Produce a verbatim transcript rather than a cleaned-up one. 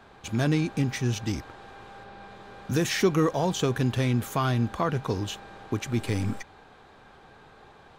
many inches deep. This sugar also contained fine particles which became